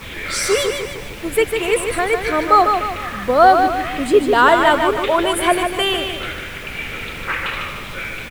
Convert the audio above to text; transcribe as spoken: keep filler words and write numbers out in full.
She, तुझे case खाणे थांबव. बघ, तुझी लाळ लागून ओले झाले ते.